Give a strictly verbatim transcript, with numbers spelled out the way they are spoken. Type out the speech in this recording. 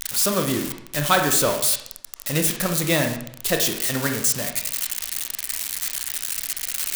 some of you, and hide yourselves, and if it comes again, catch it and wring its neck.